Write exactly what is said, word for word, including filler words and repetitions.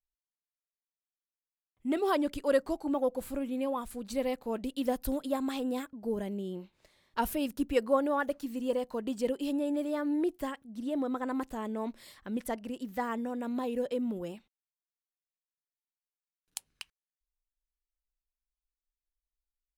Nĩ mũhanyũki ũrĩkũ kuma gũkũ bũrũri-inĩ wabunjire rekondi ithatũ ya mahenya ngũrani? Faith Kipyegon wandĩkithirie rekondi njerũ ihenya-inĩ rĩa mita ngiri ĩmwe magana matano, mita ngiri ithano na mairo ĩmwe.